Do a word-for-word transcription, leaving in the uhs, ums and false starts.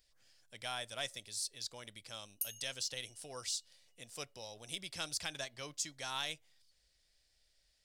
a guy that I think is, is going to become a devastating force in football. When he becomes kind of that go-to guy,